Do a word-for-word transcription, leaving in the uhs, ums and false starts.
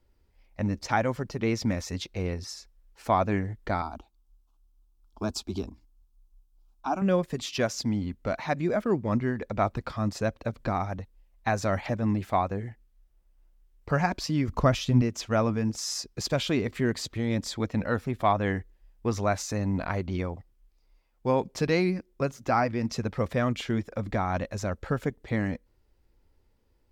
And the title for today's message is Father God. Let's begin. I don't know if it's just me, but have you ever wondered about the concept of God as our Heavenly Father? Perhaps you've questioned its relevance, especially if your experience with an earthly father was less than ideal. Well, today, let's dive into the profound truth of God as our perfect parent.